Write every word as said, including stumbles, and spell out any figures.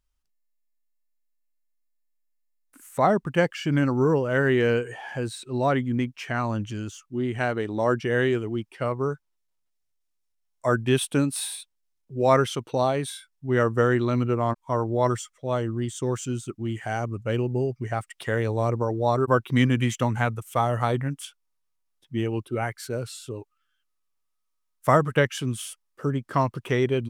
Fire protection in a rural area has a lot of unique challenges. We have a large area that we cover. Our distance, water supplies, we are very limited on our water supply resources that we have available. We have to carry a lot of our water. Our communities don't have the fire hydrants to be able to access. So fire protection's pretty complicated.